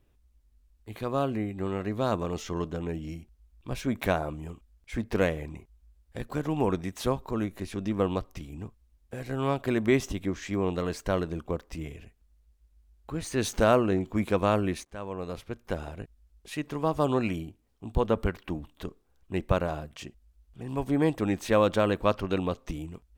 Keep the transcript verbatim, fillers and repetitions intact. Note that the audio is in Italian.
I cavalli non arrivavano solo da Neuilly, ma sui camion, sui treni, e quel rumore di zoccoli che si udiva al mattino erano anche le bestie che uscivano dalle stalle del quartiere. Queste stalle in cui i cavalli stavano ad aspettare si trovavano lì, un po' dappertutto, nei paraggi, ma il movimento iniziava già alle quattro del mattino